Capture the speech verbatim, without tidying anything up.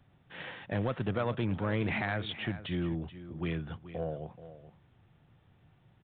and what the developing brain has to do with all.